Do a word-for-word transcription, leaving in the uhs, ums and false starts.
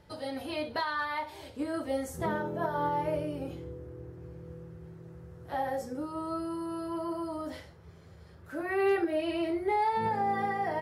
You've been hit by, you've been stopped by a smooth criminal.